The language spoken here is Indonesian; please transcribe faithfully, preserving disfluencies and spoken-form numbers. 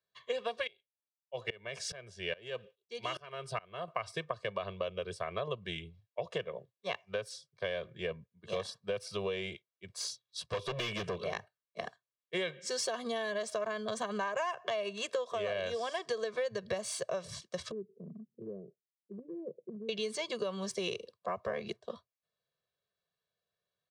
Eh tapi oke, make sense ya. Iya, Jadi, makanan sana pasti pakai bahan-bahan dari sana lebih oke okay dong. Ya. Yeah. That's kayak ya yeah, because yeah. that's the way it's supposed to be gitu kan. Yeah. Yeah. Yeah. Susahnya restoran Nusantara kayak gitu kalau yes. you wanna deliver the best of the food. Yeah. Ingredients-nya juga mesti proper gitu.